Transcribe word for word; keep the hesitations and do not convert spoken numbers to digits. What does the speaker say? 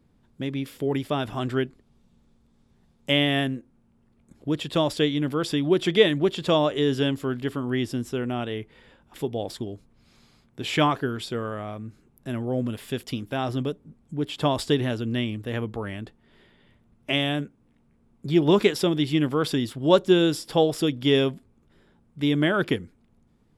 maybe forty-five hundred. And Wichita State University, which again, Wichita is in for different reasons. They're not a, a football school. The Shockers are um, an enrollment of fifteen thousand, but Wichita State has a name. They have a brand. And you look at some of these universities, what does Tulsa give the American?